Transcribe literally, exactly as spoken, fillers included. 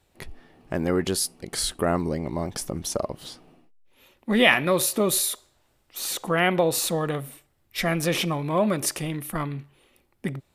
and they were just like scrambling amongst themselves. Well, yeah, and those those scramble sort of transitional moments came from the